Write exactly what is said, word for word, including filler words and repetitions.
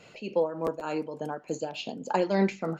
people are more valuable than our possessions. I learned from